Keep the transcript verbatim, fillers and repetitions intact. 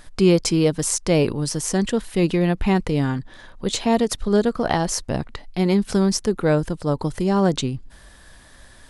deity of a state was a central figure in a pantheon, which had its political aspect and influenced the growth of local theology.